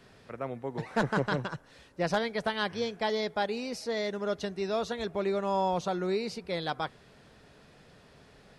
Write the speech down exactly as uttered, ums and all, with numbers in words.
Apretamos un poco. Ya saben que están aquí en calle París, eh, número ochenta y dos, en el polígono San Luis, y que en la página